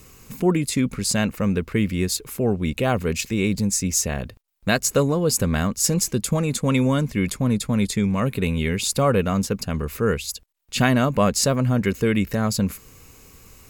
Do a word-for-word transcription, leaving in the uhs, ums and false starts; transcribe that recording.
forty-two percent from the previous four-week average, the agency said. That's the lowest amount since the twenty twenty-one through twenty twenty-two marketing year started on September first. China bought seven hundred thirty thousand